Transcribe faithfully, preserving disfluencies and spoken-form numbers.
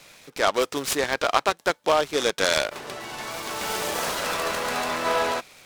ගව තුන්සිය හැට අටක් දක්වා ඉහළට.